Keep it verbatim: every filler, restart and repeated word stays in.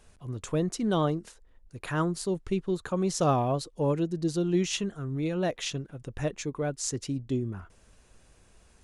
On the twenty-ninth, the Council of People's Commissars ordered the dissolution and re-election of the Petrograd City Duma.